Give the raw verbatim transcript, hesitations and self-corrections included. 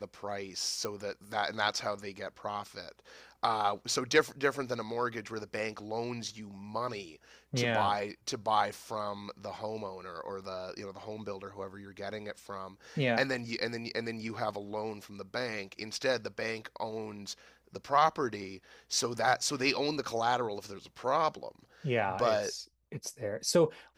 the price so that, that and that's how they get profit. Uh, so different different than a mortgage where the bank loans you money to yeah. buy to buy from the homeowner or the you know the home builder, whoever you're getting it from. Yeah. And then you and then and then you have a loan from the bank. Instead, the bank owns the property, so that so they own the collateral if there's a problem. Yeah, but it's, it's there. So